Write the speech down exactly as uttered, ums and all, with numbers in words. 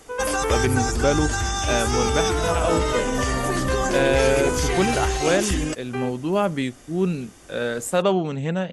فبالنسبه له مربحه او في كل الاحوال الموضوع بيكون سببه من هنا